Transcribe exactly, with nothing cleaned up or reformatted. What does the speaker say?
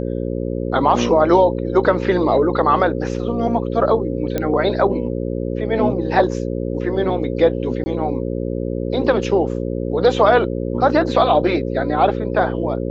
انا ما اعرفش هو له له كام فيلم او له كام عمل، بس اظن هم كتار قوي ومتنوعين قوي، في منهم الهلس وفي منهم الجد وفي منهم انت بتشوف. وده سؤال قد يبدو سؤال عبيط، يعني عارف انت هو